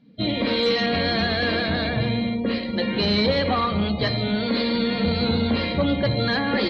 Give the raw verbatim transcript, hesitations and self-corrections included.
Nực kế bon chặt không cách nái